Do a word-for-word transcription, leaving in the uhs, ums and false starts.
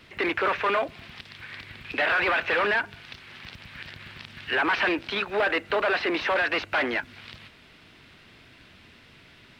Este micrófono de Radio Barcelona, la más antigua de todas las emisoras de España.